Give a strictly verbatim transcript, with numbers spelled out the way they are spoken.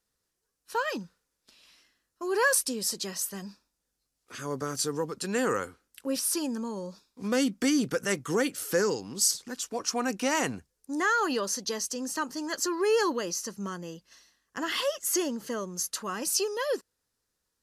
Fine. What else do you suggest, then? How about a Robert De Niro? We've seen them all. Maybe, but they're great films. Let's watch one again. Now you're suggesting something that's a real waste of money. And I hate seeing films twice, you know that.